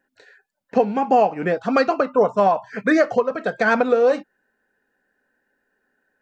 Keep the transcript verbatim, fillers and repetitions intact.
ผมมาบอกอยู่เนี่ยทำไมต้องไปตรวจสอบเรียกคนแล้วไปจัดการมันเลย